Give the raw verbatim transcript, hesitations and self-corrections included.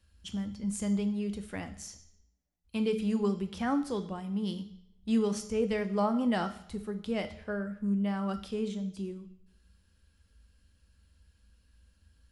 in sending you to France. And if you will be counseled by me, you will stay there long enough to forget her who now occasions you.